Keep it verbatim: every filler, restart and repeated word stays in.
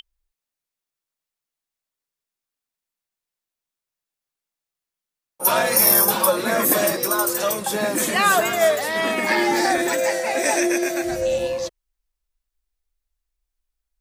Right hand with my left hand, glass no jams.